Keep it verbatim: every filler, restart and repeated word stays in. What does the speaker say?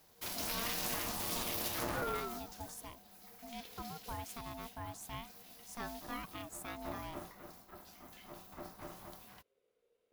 Nanging Buset, পৰিচালনা কৰিছে শংকৰ আহছান লয়ে।